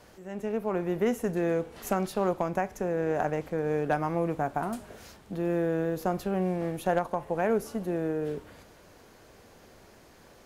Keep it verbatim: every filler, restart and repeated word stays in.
Les intérêts pour le bébé, c'est de sentir le contact avec la maman ou le papa, de sentir une chaleur corporelle aussi, de